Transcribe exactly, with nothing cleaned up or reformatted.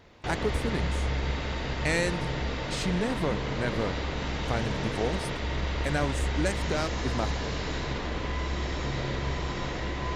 awkward feelings. And she never, never finally divorced, and I was left out with my